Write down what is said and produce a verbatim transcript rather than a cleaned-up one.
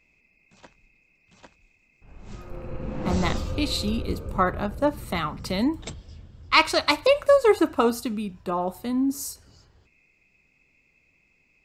And that fishy is part of the fountain. Actually, I think those are supposed to be dolphins.